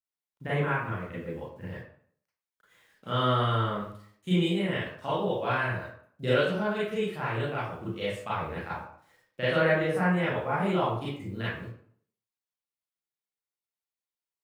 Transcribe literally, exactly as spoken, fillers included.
ได้มากมายเต็มไปหมดนะฮะ เอ่อ ทีนี้เนี่ยเขาก็บอกว่า เดี๋ยวเราจะค่อย ๆ คลี่คลายเรื่องราวของคุณ S ไปนะครับ แต่ Jordan Peterson เนี่ยบอกว่าให้ลองคิดถึงหนัง